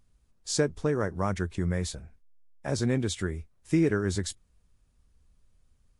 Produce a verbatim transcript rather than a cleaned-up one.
Said playwright Roger Q. Mason. As an industry, theater is exp-